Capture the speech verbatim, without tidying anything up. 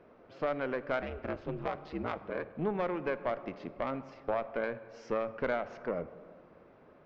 Persoanele care intră sunt vaccinate, numărul de participanți poate să crească.